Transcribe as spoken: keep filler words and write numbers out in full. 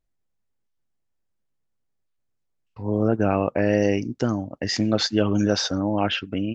Pô, legal. É, então, esse negócio de organização eu acho bem